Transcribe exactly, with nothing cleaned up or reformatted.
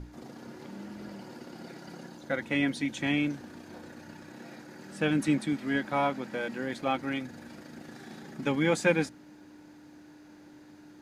It's got a K M C chain, seventeen tooth rear cog with the Dura-Ace lock ring. The wheel set is